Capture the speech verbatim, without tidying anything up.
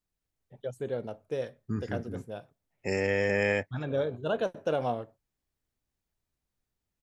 勉強するようになってうんって感じうんうん。ですね。へえ。まあ、なんで、じゃなかったら、まあ、